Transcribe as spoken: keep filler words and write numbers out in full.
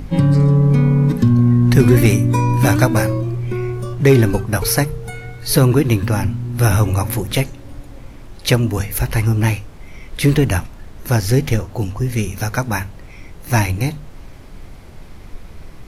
Thưa quý vị và các bạn, đây là mục đọc sách do Nguyễn Đình Toàn và Hồng Ngọc phụ trách. Trong buổi phát thanh hôm nay, chúng tôi đọc và giới thiệu cùng quý vị và các bạn vài nét